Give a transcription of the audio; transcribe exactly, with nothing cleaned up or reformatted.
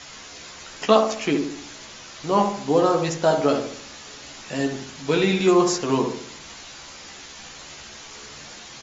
Clarke Street, North Buona Vista Drive and Belilios Road.